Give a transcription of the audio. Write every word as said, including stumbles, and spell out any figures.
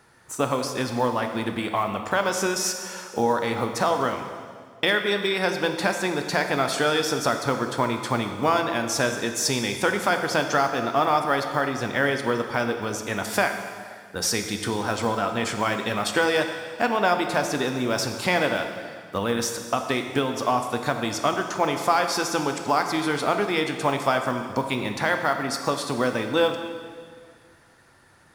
The host is more likely to be on the premises or a hotel room. Airbnb has been testing the tech in Australia since October twenty twenty-one and says it's seen a thirty-five percent drop in unauthorized parties in areas where the pilot was in effect. The safety tool has rolled out nationwide in Australia and will now be tested in the U S and Canada. The latest update builds off the company's under twenty-five system, which blocks users under the age of twenty-five from booking entire properties close to where they live